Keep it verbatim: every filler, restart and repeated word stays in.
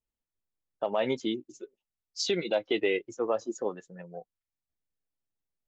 毎日、いそ趣味だけで忙しそうですね、も